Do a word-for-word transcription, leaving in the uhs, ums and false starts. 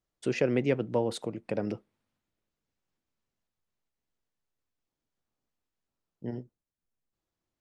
السوشيال ميديا بتبوظ كل الكلام ده. مم.